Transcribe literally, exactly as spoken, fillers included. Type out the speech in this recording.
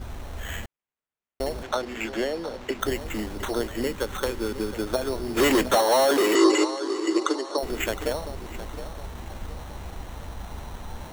individuelle et collective. Pour résumer, ça serait de, de, de valoriser les paroles et, et les connaissances de chacun.